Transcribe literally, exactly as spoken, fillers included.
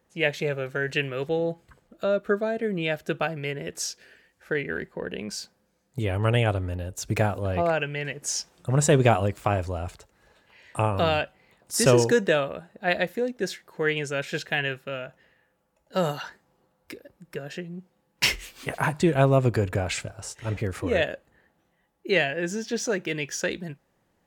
you actually have a Virgin Mobile uh, provider, and you have to buy minutes for your recordings. Yeah, I'm running out of minutes. We got like... All out of minutes. I'm going to say we got like five left. Um, uh, this so, is good, though. I, I feel like this recording is us just kind of uh, uh, g- gushing. Yeah, I, dude, I love a good gush fest. I'm here for yeah. it. Yeah, this is just like an excitement